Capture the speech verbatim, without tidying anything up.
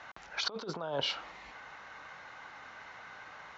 Что ты знаешь?